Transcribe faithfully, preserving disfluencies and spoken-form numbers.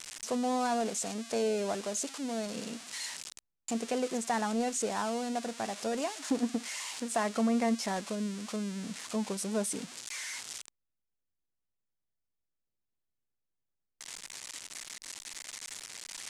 como adolescente o algo así, como de gente que está en la universidad o en la preparatoria, estaba como enganchada con, con, con cosas así.